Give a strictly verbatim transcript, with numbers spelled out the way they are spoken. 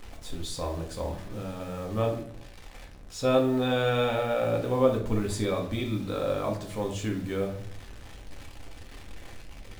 tusan liksom. Men sen, det var en väldigt polariserad bild, alltifrån tjugo